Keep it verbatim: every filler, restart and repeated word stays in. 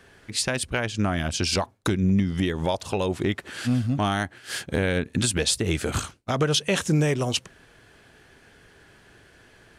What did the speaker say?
Elektriciteitsprijzen, nou ja, ze zakken nu weer wat, geloof ik. Mm-hmm. Maar uh, het is best stevig. Maar, maar dat is echt een Nederlands